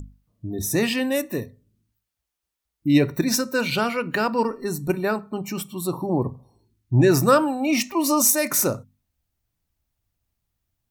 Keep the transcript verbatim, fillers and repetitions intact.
Не се женете! И актрисата Жажа Габор е с брилянтно чувство за хумор. Не знам нищо за секса!